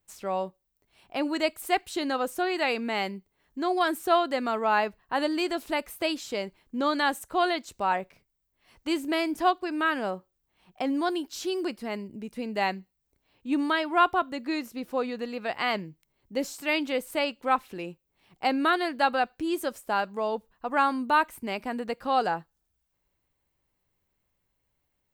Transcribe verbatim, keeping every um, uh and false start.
straw, and with the exception of a solitary man, no one saw them arrive at the little flag station known as College Park. These men talked with Manuel, and money chinked between, between them. "You might wrap up the goods before you deliver em," the stranger said gruffly, and Manuel doubled a piece of stout rope around Buck's neck under the collar.